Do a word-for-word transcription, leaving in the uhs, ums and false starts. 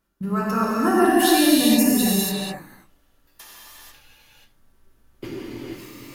Była to nadal przyjemna niespodzianka.